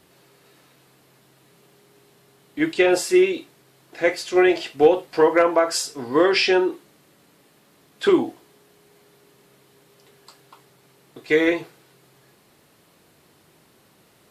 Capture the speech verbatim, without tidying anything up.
You can see Hextronic Boat Program Box version two. Okay.